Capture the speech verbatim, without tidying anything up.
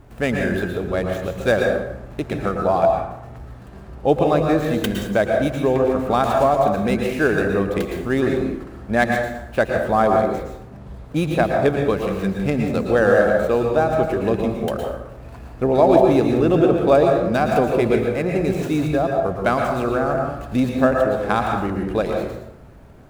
fingers if the wedge slips out. It can hurt a lot. Open like this, you can inspect each roller for flat spots and to make sure they rotate freely. Next, check the flyweights. Each have pivot bushings and pins that wear out, so that's what you're looking for. There will always be a little bit of play, and that's okay, but if anything is seized up or bounces around, these parts will have to be replaced.